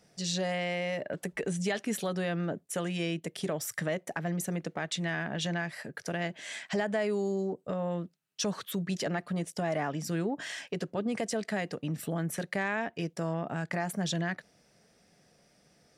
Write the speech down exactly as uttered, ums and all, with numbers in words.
že tak z diaľky sledujem celý jej taký rozkvet a veľmi sa mi to páči na ženách, ktoré hľadajú, čo chcú byť a nakoniec to aj realizujú. Je to podnikateľka, je to influencerka, je to krásna žena,